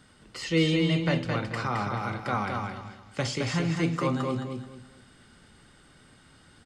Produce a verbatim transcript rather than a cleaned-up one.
Tri neu bedwar car ar gael, felly hen ddigon yn ni.